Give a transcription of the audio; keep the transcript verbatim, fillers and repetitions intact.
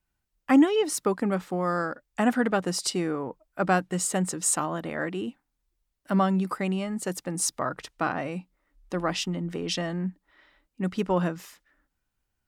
I know you've spoken before, and I've heard about this too, about this sense of solidarity among Ukrainians that's been sparked by the Russian invasion. You know, people have